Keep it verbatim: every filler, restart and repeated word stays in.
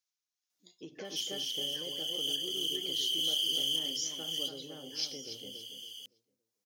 Ikasturte honetako libururik estimatuena izango dela uste dugu.